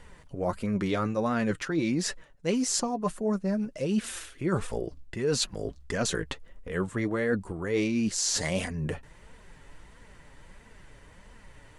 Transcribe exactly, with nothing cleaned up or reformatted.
Walking beyond the line of trees, they saw before them a fearful, dismal desert, everywhere gray sand.